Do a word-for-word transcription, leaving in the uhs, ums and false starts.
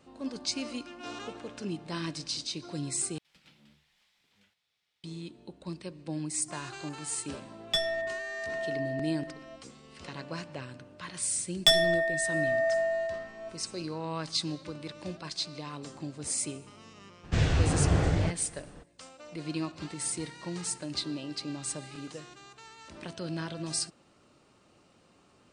Quando tive oportunidade de te conhecer, vi o quanto é bom estar com você. Aquele momento ficará guardado para sempre no meu pensamento, pois foi ótimo poder compartilhá-lo com você. Coisas como esta deveriam acontecer constantemente em nossa vida, para tornar o nosso